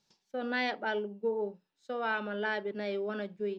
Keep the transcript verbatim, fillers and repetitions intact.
so naya ɓal go'o sowama laabi nayi wona joyi.